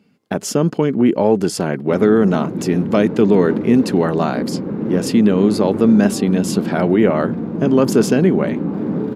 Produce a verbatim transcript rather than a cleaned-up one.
At some point, we all decide whether or not to invite the Lord into our lives. Yes, He knows all the messiness of how we are and loves us anyway.